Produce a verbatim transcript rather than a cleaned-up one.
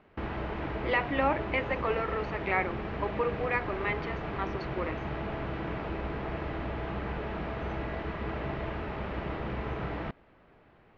La flor es de color rosa claro o púrpura con manchas más oscuras.